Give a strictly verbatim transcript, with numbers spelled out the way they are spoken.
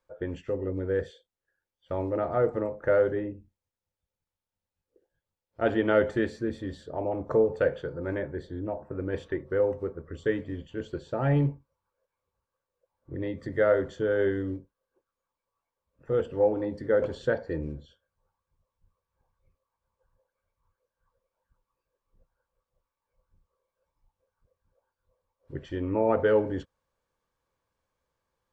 I've been struggling with this. So I'm going to open up Kodi. As you notice, this is I'm on Cortex at the minute. This is not for the Mystic build, but the procedure is just the same. We need to go to, first of all, we need to go to settings. Which in my build is